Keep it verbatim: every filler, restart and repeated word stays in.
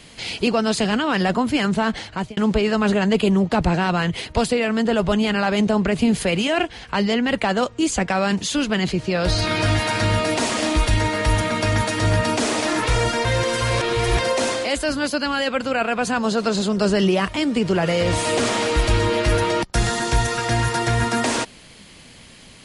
Y cuando se ganaban la confianza, hacían un pedido más grande que nunca pagaban. Posteriormente lo ponían a la venta a un precio inferior al del mercado y sacaban sus beneficios. Este es nuestro tema de apertura. Repasamos otros asuntos del día en titulares.